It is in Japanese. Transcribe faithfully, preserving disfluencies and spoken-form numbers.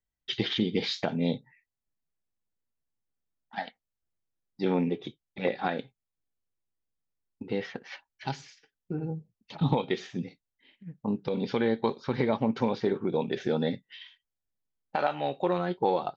奇跡でしたね。はい。自分で切って、はい。で、さ、さ、さす、そうですね。本当に、それこ、それが本当のセルフうどんですよね。ただもうコロナ以降は